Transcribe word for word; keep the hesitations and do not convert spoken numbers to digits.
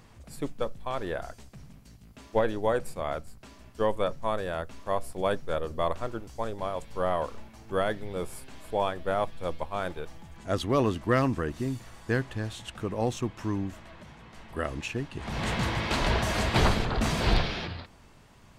souped up Pontiac. Whitey Whitesides drove that Pontiac across the lake bed at about one hundred twenty miles per hour, dragging this flying bathtub behind it. As well as groundbreaking, their tests could also prove ground shaking.